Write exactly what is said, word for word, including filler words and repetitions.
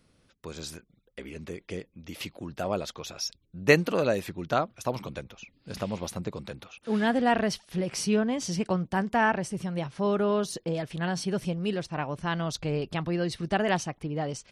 pues es evidente que dificultaba las cosas. Dentro de la dificultad estamos contentos, estamos bastante contentos. Una de las reflexiones es que con tanta restricción de aforos, eh, al final han sido cien mil los zaragozanos que, que han podido disfrutar de las actividades.